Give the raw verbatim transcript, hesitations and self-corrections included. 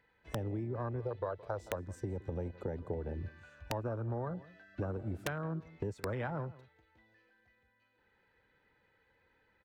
And we honor the broadcast legacy of the late Greg Gordon. All that and more, now that you found this way out.